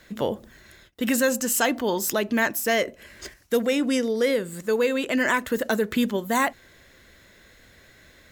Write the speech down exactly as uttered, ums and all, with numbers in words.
people. Because as disciples, like Matt said, the way we live, the way we interact with other people, that